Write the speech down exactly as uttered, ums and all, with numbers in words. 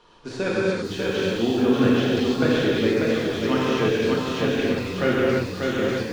The service of the churches of all denominations, especially of lay churches, trying to churches, trying to churches, programs, programs.